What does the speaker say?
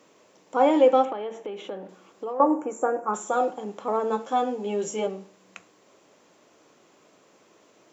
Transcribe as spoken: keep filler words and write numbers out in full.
Paya Lebar Fire Station, Lorong Pisang Asam and Peranakan Museum.